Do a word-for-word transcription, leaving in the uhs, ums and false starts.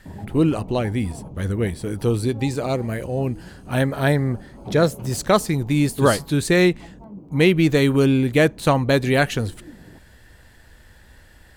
It will apply these, by the way. So those, these are my own. I'm I'm just discussing these to, right. to say maybe they will get some bad reactions.